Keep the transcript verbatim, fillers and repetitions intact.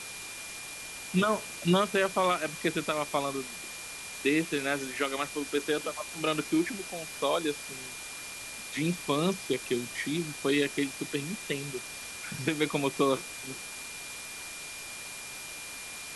Não, não, você ia falar, é porque você tava falando desse, né? Ele joga mais pelo P C. Eu tava lembrando que o último console, assim, de infância que eu tive foi aquele Super Nintendo. Você vê como eu tô.